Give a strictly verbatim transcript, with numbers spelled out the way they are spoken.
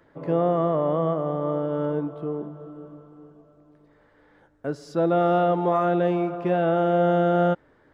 السلام عليك